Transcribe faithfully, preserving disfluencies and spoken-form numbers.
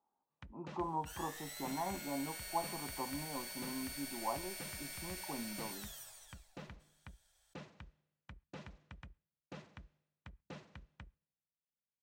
Como profesional ganó cuatro torneos en individuales y cinco en dobles.